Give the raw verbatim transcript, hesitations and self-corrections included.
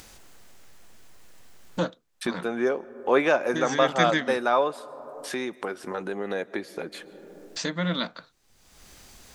¿Sí entendió? Oiga, es Sí, la sí, embajada entendí. de Laos. Sí, pues mándeme una de pistacho. Sí, pero la,